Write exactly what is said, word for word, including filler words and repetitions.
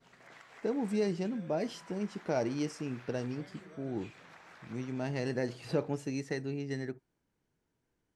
Estamos viajando bastante, cara. E assim, pra mim que, pô, veio de uma realidade que só consegui sair do Rio de Janeiro